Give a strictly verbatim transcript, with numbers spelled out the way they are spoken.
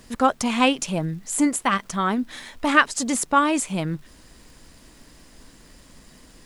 I've got to hate him since that time, perhaps to despise him.